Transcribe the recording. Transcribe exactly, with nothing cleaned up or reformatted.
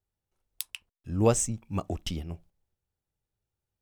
Lwasi ma otieno